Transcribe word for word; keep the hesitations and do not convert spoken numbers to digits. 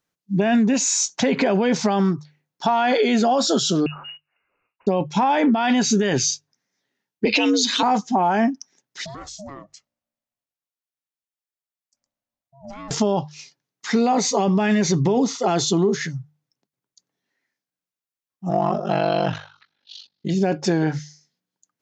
then this take away from pi is also solution. So pi minus this becomes half pi. For plus or minus both are solution. Uh, uh, is that... Uh,